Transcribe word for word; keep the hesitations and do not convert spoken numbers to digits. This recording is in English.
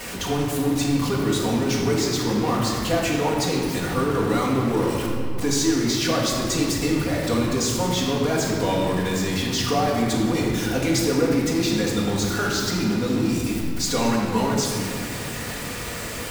twenty fourteen Clippers owner's racist remarks captured on tape and heard around the world. The series charts the team's impact on a dysfunctional basketball organization striving to win against their reputation as the most cursed team in the league. Starring Lawrence